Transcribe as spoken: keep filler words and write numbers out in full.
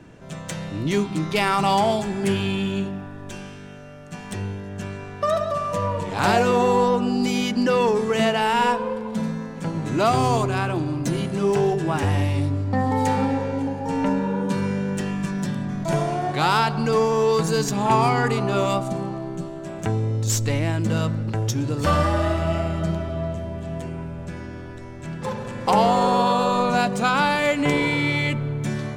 You can count on me. I don't need no red eye, Lord, I don't need no wine. God knows it's hard enough to stand up to the line. All that I need